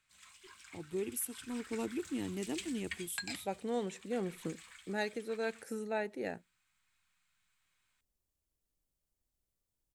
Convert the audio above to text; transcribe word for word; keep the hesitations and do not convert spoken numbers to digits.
Aa, böyle bir saçmalık olabilir mi ya? Neden bunu yapıyorsunuz? Bak ne olmuş biliyor musun? Merkez olarak Kızılay'dı ya.